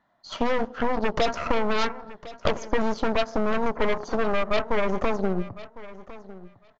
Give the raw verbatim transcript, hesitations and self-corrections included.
suivent plus de quatre-vingts expositions personnelles et collectives en Europe et aux États-Unis.